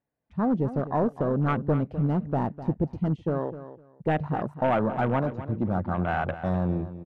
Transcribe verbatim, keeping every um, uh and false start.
Allergists are also not going to connect that to potential gut health. Oh, I, I wanted to piggyback on that, and